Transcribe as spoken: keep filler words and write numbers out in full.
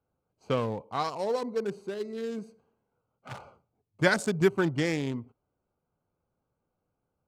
So I, all I'm going to say is that's a different game